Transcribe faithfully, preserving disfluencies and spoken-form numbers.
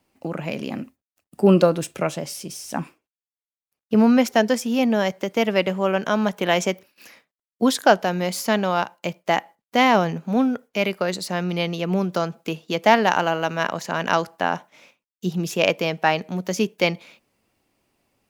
urheilijan kuntoutusprosessissa. Ja mun mielestä on tosi hienoa, että terveydenhuollon ammattilaiset uskaltaa myös sanoa, että tämä on mun erikoisosaaminen ja mun tontti ja tällä alalla mä osaan auttaa ihmisiä eteenpäin, mutta sitten